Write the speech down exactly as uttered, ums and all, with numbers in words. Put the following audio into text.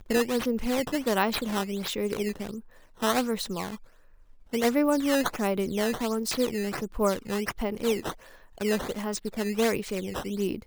that it was imperative that I should have an assured income, however small, and everyone who has tried it knows how uncertain a support one's pen is, unless it has become very famous indeed.